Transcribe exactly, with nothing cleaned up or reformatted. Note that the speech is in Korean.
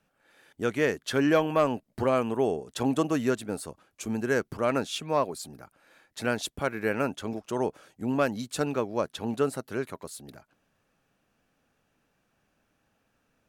여기에 전력망 불안으로 정전도 이어지면서 주민들의 불안은 심화하고 있습니다. 지난 십팔 일에는 전국적으로 육만 이천 가구가 정전 사태를 겪었습니다.